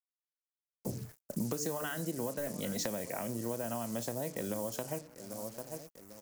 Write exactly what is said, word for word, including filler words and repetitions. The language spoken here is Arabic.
بُصّي، هو أنا عندي الوضع يعني شبهِك، عندي الوضع نوعًا ما شبهِك، اللي هو شرحِك اللي هو شرحِك